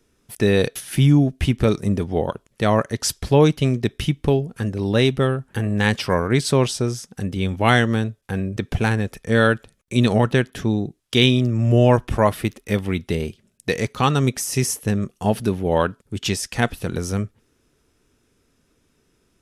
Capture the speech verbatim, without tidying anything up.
the few people in the world. They are exploiting the people and the labor and natural resources and the environment and the planet Earth in order to gain more profit every day. The economic system of the world, which is capitalism,